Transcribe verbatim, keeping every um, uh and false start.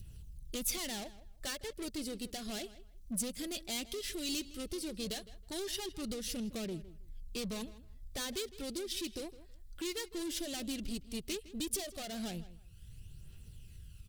এছাড়াও কাটা প্রতিযোগিতা হয়, যেখানে একই শৈলীর প্রতিযোগীরা কৌশল প্রদর্শন করে এবং তাদের প্রদর্শিত ক্রীড়া কৌশলাদির ভিত্তিতে বিচার করা হয়।